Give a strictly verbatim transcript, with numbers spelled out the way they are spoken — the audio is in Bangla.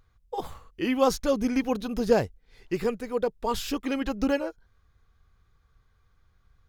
ওহ, এই বাসটাও দিল্লি পর্যন্ত যায়? এখান থেকে ওটা পাঁচশো কিলোমিটার দূরে না?